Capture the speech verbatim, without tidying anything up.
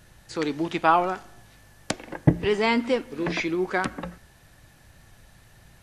Buti Paola. Presente. Rusci Luca.